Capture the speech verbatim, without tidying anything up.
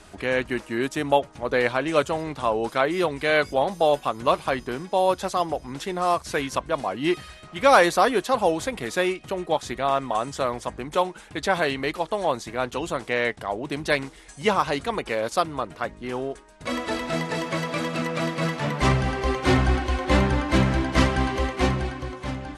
嘅粵語節目，我哋喺呢個鐘頭啟用嘅廣播頻率係短波七三六五千赫四十一米。而家係十一月七號星期四，中國時間晚上十點鐘，亦即係美國東岸時間早上嘅九點正。以下係今日嘅新聞提要。